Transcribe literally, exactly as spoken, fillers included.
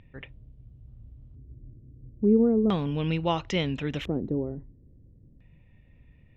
We were alone when we walked in through the front door.